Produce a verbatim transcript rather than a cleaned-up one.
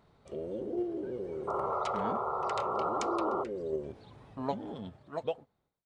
Oh. Huh? Oh. Look, look.